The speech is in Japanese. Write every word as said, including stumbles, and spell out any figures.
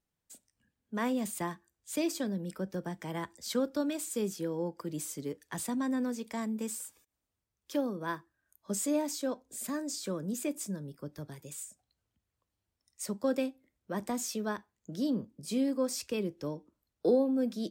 毎朝、聖書の御言葉からショートメッセージをお送りする朝マナの時間です。今日は、ホセア書さん章に節の御言葉です。そこで私は銀じゅうごシケルと大麦